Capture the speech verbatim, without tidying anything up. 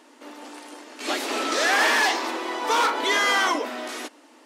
Like, yeah! Fuck you!